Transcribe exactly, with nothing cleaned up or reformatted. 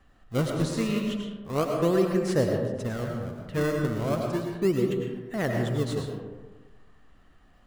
Thus besieged, Aunt Crowley consented to tell him how Terrapin lost his plumage and his whistle.